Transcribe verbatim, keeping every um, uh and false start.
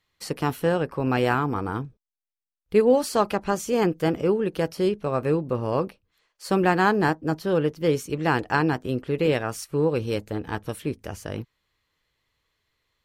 som kan förekomma i armarna. Det orsakar patienten olika typer av obehag, som bland annat naturligtvis ibland annat inkluderar svårigheten att förflytta sig.